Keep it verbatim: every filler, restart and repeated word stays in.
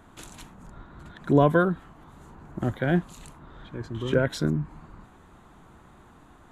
Glover. Okay. Jackson. Jackson.